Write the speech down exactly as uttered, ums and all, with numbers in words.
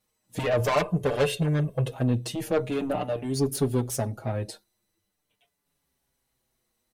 Wir erwarten Berechnungen und eine tiefergehende Analyse zur Wirksamkeit.